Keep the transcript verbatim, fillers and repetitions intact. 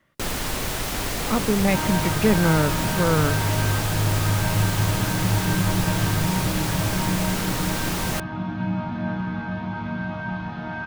I'll be making the dinner for